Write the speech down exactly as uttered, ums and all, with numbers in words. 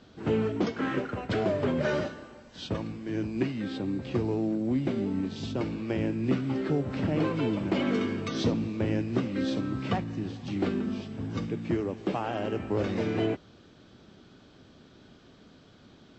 Some men need some killer weed, some man need cocaine, some man need some cactus juice to purify the brain.